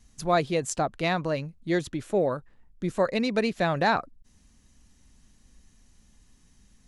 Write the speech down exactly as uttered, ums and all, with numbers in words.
That's why he had stopped gambling years before, before anybody found out.